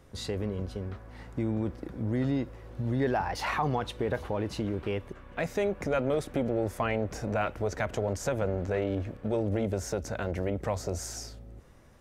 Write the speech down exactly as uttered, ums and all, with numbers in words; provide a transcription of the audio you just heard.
seven engine, you would really realize how much better quality you get. I think that most people will find that with Captur one point seven they will revisit and reprocess